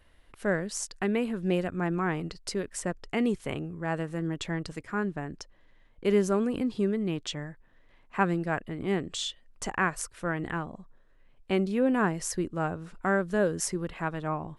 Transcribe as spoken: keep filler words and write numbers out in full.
First, I may have made up my mind to accept anything rather than return to the convent. It is only in human nature, having got an inch, to ask for an ell. And you and I, sweet love, are of those who would have it all.